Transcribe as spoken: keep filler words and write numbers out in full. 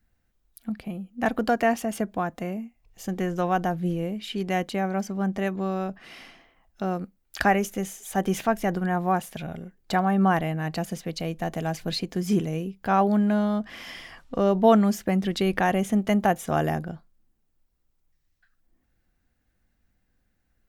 Ok, dar cu toate astea se poate, sunteți dovada vie și de aceea vreau să vă întreb uh, uh, care este satisfacția dumneavoastră cea mai mare în această specialitate la sfârșitul zilei, ca un uh, bonus pentru cei care sunt tentați să o aleagă.